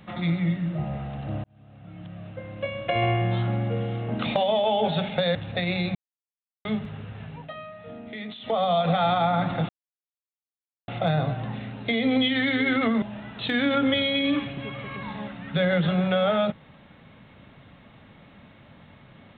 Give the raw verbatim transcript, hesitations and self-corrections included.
Cause a fair thing, it's what I have found in you. To me, there's another.